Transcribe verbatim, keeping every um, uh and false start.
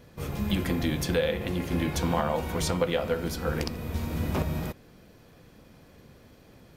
you can do today and you can do tomorrow for somebody out there who's hurting.